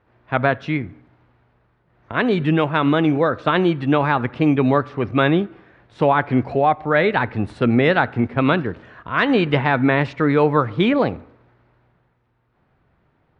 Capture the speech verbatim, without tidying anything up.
How about you? I need to know how money works. I need to know how the kingdom works with money so I can cooperate, I can submit, I can come under it. I need to have mastery over healing.